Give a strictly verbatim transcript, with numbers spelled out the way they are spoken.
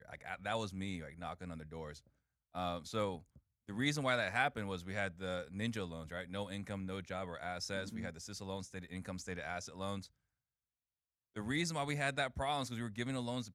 Like I, that was me, like knocking on their doors. Um, so the reason why that happened was we had the Ninja loans, right? No income, no job or assets. Mm-hmm. We had the C I S A loans, stated income, stated asset loans. The reason why we had that problem is because we were giving the loans to